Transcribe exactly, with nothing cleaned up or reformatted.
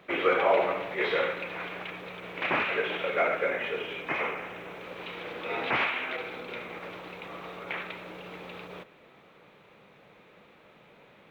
Please let Alderman. Yes, sir. I guess I got to finish this.